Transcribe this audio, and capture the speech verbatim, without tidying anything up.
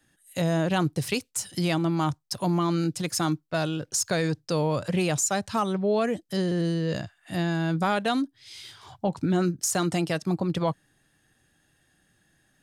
eh, räntefritt genom att om man till exempel ska ut och resa ett halvår i eh, världen och men sen tänker att man kommer tillbaka